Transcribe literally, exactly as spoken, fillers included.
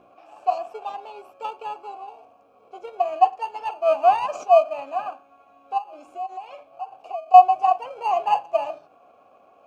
सासू माँ मैं इसका क्या करूँ? तुझे मेहनत करने का बहुत शौक है ना, तो इसे ले और खेतों में जाकर मेहनत कर।